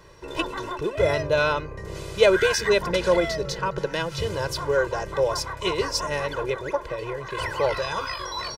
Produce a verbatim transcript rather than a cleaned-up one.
Poop, and um, yeah, we basically have to make our way to the top of the mountain. That's where that boss is, and we have a warp head here in case we fall down.